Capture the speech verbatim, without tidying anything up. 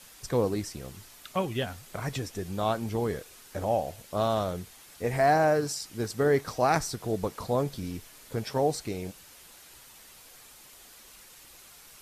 Let's go Elysium. Oh, yeah. I just did not enjoy it at all. Um, it has this very classical but clunky control scheme.